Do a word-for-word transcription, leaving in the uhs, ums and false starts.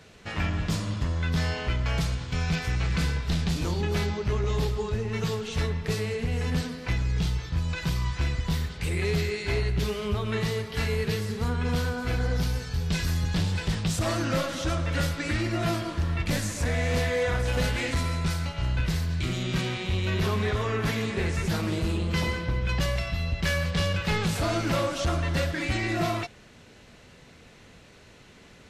No, no lo puedo yo creer, que tú no me quieres más. Solo yo te pido que seas feliz y no me olvides a mí. Solo yo te pido.